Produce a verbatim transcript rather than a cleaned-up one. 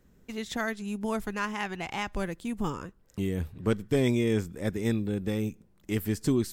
Just charging you more for not having the app or the coupon. Yeah, but the thing is, at the end of the day, if it's too